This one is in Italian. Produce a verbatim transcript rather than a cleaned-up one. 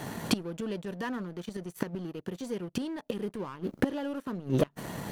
Giulia e Giordano hanno deciso di stabilire precise routine e rituali per la loro famiglia.